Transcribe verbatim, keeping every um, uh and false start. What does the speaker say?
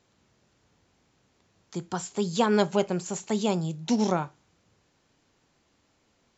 ты постоянно в этом состоянии дура